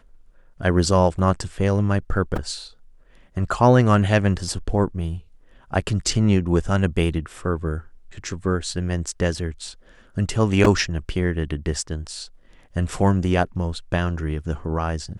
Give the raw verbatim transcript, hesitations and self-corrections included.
I resolved not to fail in my purpose, and calling on heaven to support me, I continued with unabated fervor to traverse immense deserts until the ocean appeared at a distance and formed the utmost boundary of the horizon.